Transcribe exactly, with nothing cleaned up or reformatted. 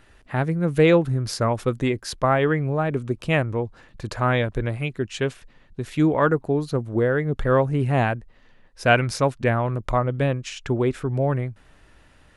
Having availed himself of the expiring light of the candle to tie up in a handkerchief the few articles of wearing apparel he had, sat himself down upon a bench to wait for morning.